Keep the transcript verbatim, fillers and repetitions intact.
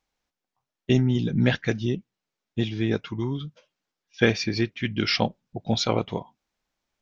Émile Mercadier, élevé à Toulouse, fait ses études de chant au conservatoire.